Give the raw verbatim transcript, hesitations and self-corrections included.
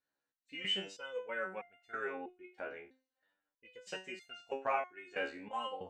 Fusion's not aware of what material we'll be cutting. You can set these physical properties as you model,